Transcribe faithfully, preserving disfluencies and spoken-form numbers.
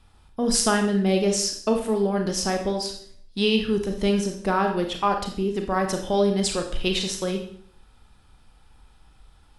O Simon Magus, O forlorn disciples, ye who the things of God which ought to be the brides of holiness rapaciously